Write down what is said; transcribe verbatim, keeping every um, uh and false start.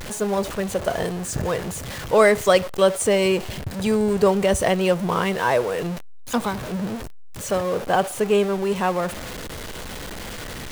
the most points at the end wins. Or if, like, let's say you don't guess any of mine, I win. Okay. Mm-hmm. So that's the game, and we have our